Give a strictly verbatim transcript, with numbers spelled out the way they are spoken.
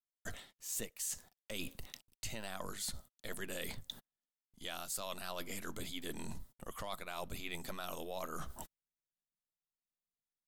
six, eight, ten hours every day. Yeah, I saw an alligator, but he didn't, or crocodile, but he didn't come out of the water.